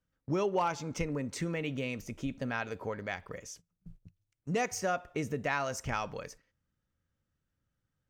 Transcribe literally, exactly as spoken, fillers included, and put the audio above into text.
Will Washington win too many games to keep them out of the quarterback race? Next up is the Dallas Cowboys.